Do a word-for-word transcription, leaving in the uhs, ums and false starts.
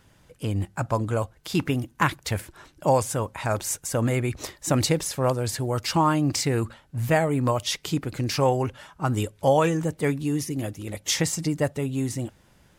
in a bungalow. Keeping active also helps. So maybe some tips for others who are trying to very much keep a control on the oil that they're using or the electricity that they're using.